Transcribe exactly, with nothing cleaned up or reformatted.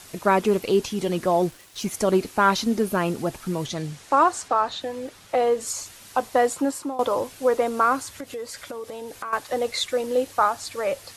A graduate of A T Donegal, she studied fashion design with promotion. Fast fashion is a business model where they mass produce clothing at an extremely fast rate.